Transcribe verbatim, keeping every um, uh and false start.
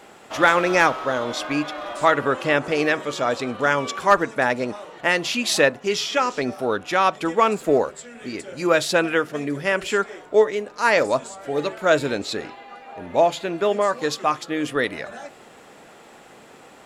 drowning out Brown's speech, part of her campaign emphasizing Brown's carpetbagging, and she said his shopping for a job to run for, be it U S Senator from New Hampshire or in Iowa for the presidency. In Boston, Bill Marcus, Fox News Radio.